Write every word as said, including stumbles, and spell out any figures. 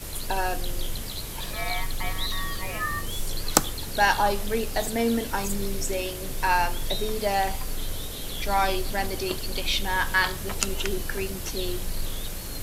um, but I re at the moment I'm using um, Aveda Dry Remedy Conditioner and the Fuji Green Tea